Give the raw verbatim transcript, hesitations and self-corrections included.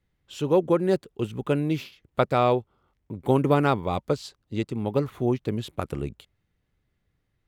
سُہ گوٚو گۅڈنٮ۪تھ ازبکن نِش پتہٕ آو گونڈوانا واپس، ییٚتہِ مۅغل فوج تٔمِس پتہٕ لٔگۍ۔